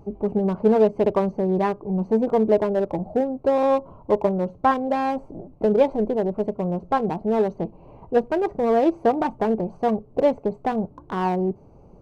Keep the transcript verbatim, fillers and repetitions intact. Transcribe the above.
pues me imagino que se conseguirá, no sé si completando el conjunto o con los pandas. Tendría sentido que fuese con los pandas, no lo sé. Los pandas, como veis, son bastantes, son tres que están al